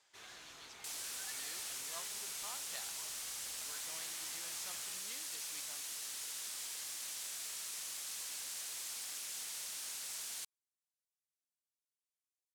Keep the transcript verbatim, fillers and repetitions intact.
welcome to the podcast. We're going to be doing something new this week on...